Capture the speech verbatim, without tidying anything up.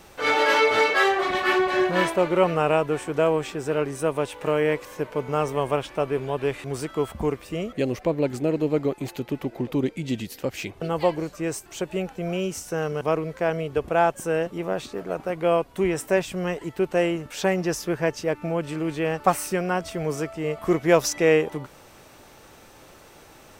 No jest to ogromna radość. Udało się zrealizować projekt pod nazwą Warsztaty Młodych Muzyków Kurpi. Janusz Pawlak z Narodowego Instytutu Kultury i Dziedzictwa Wsi. Nowogród jest przepięknym miejscem, warunkami do pracy i właśnie dlatego tu jesteśmy i tutaj wszędzie słychać, jak młodzi ludzie, pasjonaci muzyki kurpiowskiej tu